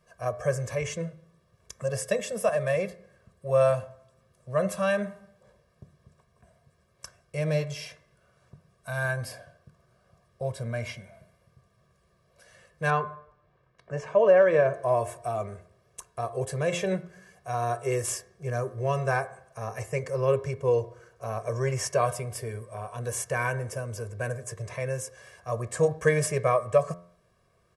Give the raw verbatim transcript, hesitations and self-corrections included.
uh, presentation, the distinctions that I made were runtime, image, and automation. Now, this whole area of um, uh, automation uh, is, you know, one that uh, I think a lot of people uh, are really starting to uh, understand in terms of the benefits of containers. Uh, we talked previously about Docker